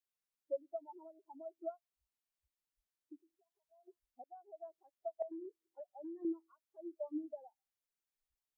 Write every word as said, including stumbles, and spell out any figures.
চলিত মহামাৰীৰ সময়ছোৱাত চিকিৎসকসকল হাজাৰ হাজাৰ স্বাস্থ্যকৰ্মী আৰু অন্যান্য আগশাৰী কৰ্মীৰ দ্বাৰা